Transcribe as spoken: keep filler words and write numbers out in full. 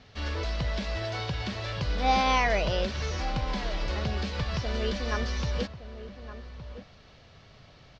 There it is. And for some reason I'm skipping.